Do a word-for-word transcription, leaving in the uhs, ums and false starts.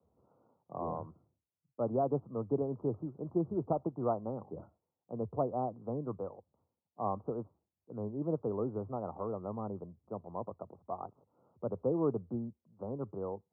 Um, yeah. But yeah, I guess we'll get into M T S U. M T S U is top fifty right now. Yeah. And they play at Vanderbilt. Um, so if, I mean, even if they lose, it's not going to hurt them. They might even jump them up a couple spots. But if they were to beat Vanderbilt